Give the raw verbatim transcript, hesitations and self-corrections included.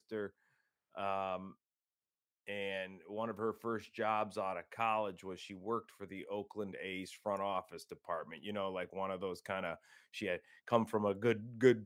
sister. Um, and one of her first jobs out of college was she worked for the Oakland A's front office department, you know, like one of those kind of, she had come from a good, good